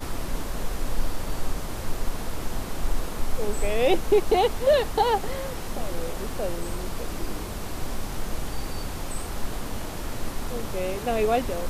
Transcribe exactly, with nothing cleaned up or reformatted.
Ok. Está bien, está bien. Ok, no, igual yo.